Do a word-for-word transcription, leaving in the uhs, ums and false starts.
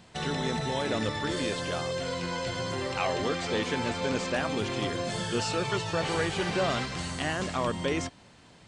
we employed on the previous job. Our workstation has been established here, the surface preparation done, and our base